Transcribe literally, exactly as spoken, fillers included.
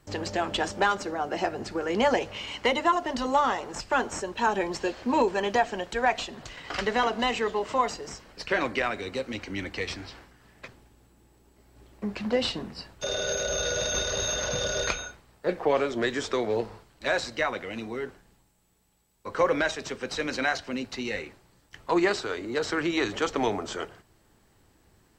Systems don't just bounce around the heavens willy-nilly. They develop into lines, fronts, and patterns that move in a definite direction and develop measurable forces. Is Colonel Gallagher get me communications? And conditions. Headquarters, Major Stovall. Yeah, this is Gallagher. Any word? Well, code a message to Fitzsimmons and ask for an E T A. Oh, yes, sir. Yes, sir, he is. Just a moment, sir.